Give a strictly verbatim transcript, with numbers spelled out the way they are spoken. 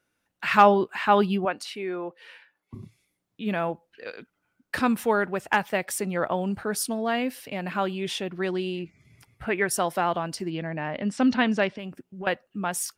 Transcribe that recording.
how how you want to, you know, come forward with ethics in your own personal life and how you should really put yourself out onto the internet. And sometimes I think what Musk